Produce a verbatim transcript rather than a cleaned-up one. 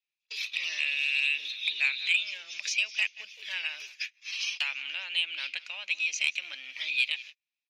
làm tiếng mất xéo khác quýt hay là tầm đó anh em nào ta có thì chia sẻ cho mình hay gì đó.